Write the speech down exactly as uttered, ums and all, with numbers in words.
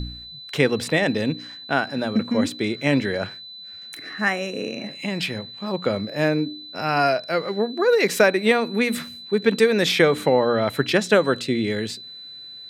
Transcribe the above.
Caleb stand-in, uh, and that would, of mm-hmm. course, be Andrea. Hi. Andrea, welcome. And uh, we're really excited. You know, we've we've been doing this show for uh, for just over two years.